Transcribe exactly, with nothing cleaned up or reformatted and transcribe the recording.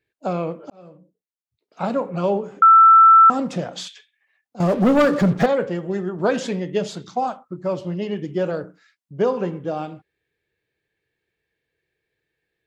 uh, uh, I don't know, contest. Uh, we weren't competitive. We were racing against the clock because we needed to get our building done.